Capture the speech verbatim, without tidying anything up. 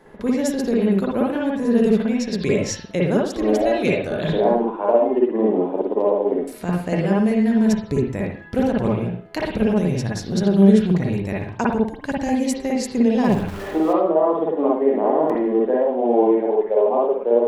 που είσαστε στο ελληνικό πρόγραμμα της ραδιοφωνίας ες μπι ες, εδώ στην Αυστραλία τώρα. Θα θέλαμε να μας πείτε, πρώτα απ' όλα, κάποια πράγματα για εσάς, να σας γνωρίσουμε καλύτερα. Από πού κατάγεστε στην Ελλάδα? Στην Ελλάδα, στην Αθήνα, η μητέρα μου είναι από την Καλαμάτα.